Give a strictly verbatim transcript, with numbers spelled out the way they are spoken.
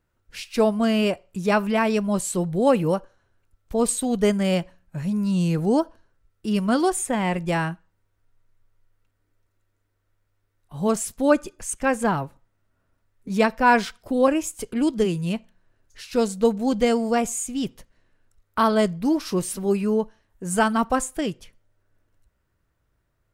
що ми являємо собою посудини гніву і милосердя. Господь сказав: яка ж користь людині, що здобуде увесь світ, але душу свою занапастить?